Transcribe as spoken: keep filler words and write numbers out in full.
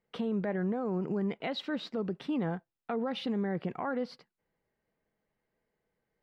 came better known when Esther Slobodkina, a Russian-American artist,